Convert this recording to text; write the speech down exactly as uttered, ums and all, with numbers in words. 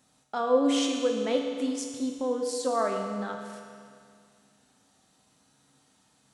Oh, she would make these people sorry enough.